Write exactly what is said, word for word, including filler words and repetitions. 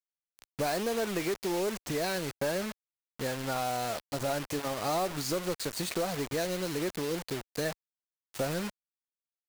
مع ان انا اللي جيت وقلت يعني فاهم يعني ما ما انت ما اه بالظبط ما اكتشفتيش لوحدك يعني انا اللي جيت وقلت وبتاع فاهم.